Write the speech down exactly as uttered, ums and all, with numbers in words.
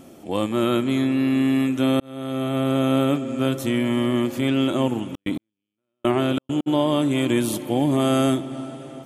وما من دابة في الأرض إلا على الله رزقها